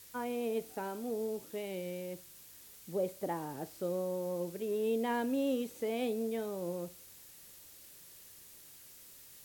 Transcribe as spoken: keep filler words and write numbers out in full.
a esa mujer, vuestra sobrina, mi señor.